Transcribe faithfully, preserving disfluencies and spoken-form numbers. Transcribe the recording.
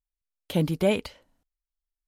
kandidat